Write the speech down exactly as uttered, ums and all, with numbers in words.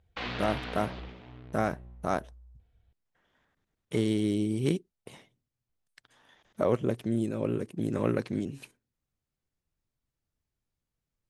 تعال تعال تعال تعال. ايه؟ اقول لك مين اقول لك مين اقول لك مين